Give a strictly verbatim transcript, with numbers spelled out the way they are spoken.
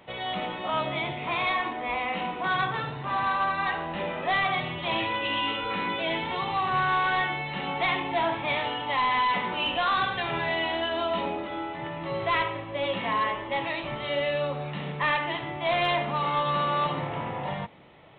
Never do. I could stay home.